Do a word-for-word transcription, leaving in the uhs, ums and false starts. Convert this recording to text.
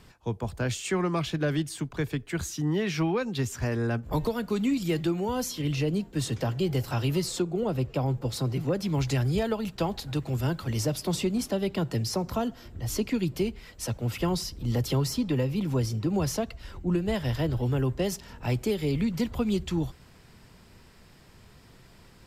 Reportage sur le marché de la ville sous-préfecture signé Johan Jesrel. Encore inconnu il y a deux mois, Cyril Janik peut se targuer d'être arrivé second avec quarante pour cent des voix dimanche dernier. Alors il tente de convaincre les abstentionnistes avec un thème central, la sécurité. Sa confiance, il la tient aussi de la ville voisine de Moissac où le maire R N Romain Lopez a été réélu dès le premier tour.